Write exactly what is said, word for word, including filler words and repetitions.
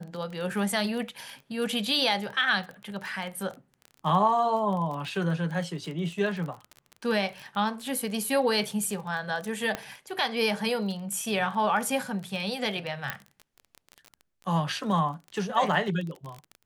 很多，比如说像 U U G G 呀、啊，就 U G G 这个牌子。哦，是的，是它雪雪地靴是吧？对，然后这雪地靴我也挺喜欢的，就是就感觉也很有名气，然后而且很便宜，在这边买。哦，是吗？就是奥对，莱里边有吗？